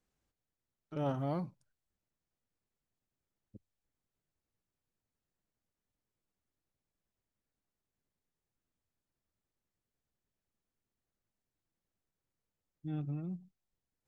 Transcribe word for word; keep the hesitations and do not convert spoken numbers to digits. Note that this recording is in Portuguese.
Aham. Uhum.